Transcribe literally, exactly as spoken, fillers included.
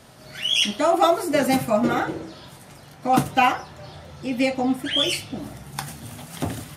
Então, vamos desenformar, cortar e ver como ficou a espuma.